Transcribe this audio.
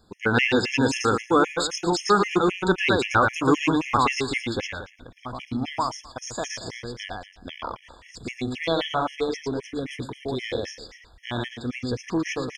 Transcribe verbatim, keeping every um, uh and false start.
And to me, it's crucial